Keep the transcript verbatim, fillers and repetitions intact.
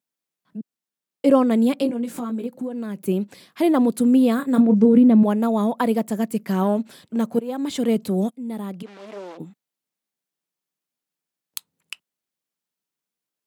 Ironania ĩno nĩ bamĩrĩ kuona atĩ harĩ na mũtumia na mũthuri na mwana wao arĩ gatagatĩ kao na kũrĩa macoretwo na rangi mwerũ.